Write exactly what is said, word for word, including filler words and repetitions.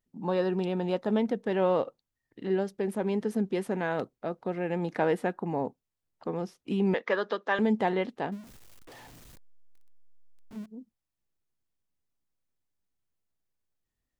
voy a dormir inmediatamente, pero los pensamientos empiezan a, a correr en mi cabeza como, como, s- y me quedo totalmente alerta. Ujú.